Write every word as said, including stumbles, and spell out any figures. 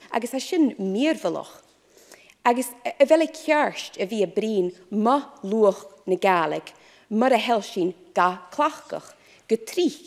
agus a sin míormhalach. Agus a bheile cearst a bhí a brín ma luach na Gaeilge, mar a hel sin ga clachgach, go trí